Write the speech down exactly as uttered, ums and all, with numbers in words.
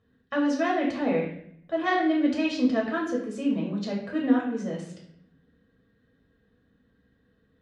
I was rather tired, but had an invitation to a concert this evening which I could not resist.